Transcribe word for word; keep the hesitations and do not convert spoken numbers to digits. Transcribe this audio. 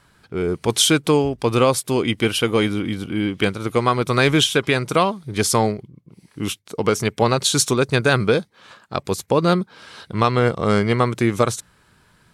podszytu, podrostu i pierwszego i, i, i piętra, tylko mamy to najwyższe piętro, gdzie są już obecnie ponad trzystuletnie dęby, a pod spodem mamy, nie mamy tej warstwy